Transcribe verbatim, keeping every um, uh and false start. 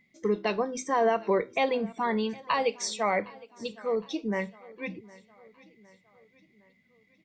protagonizada por Elle Fanning, Alex Sharp, Nicole Kidman, Bridget